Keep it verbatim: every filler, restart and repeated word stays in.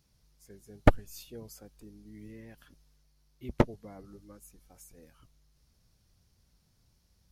Ses impressions s'atténuèrent et probablement s'effacèrent.